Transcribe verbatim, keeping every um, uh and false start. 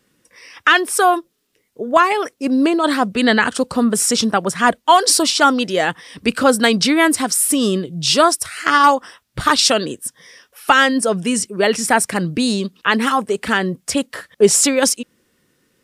And so while it may not have been an actual conversation that was had on social media, because Nigerians have seen just how passionate fans of these reality stars can be and how they can take a serious